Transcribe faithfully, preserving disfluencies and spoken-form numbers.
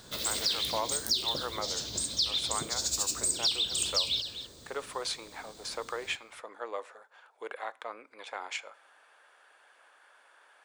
Neither her father, nor her mother, nor Sonia, nor Prince Andrew himself could have foreseen how the separation from her lover would act on Natasha.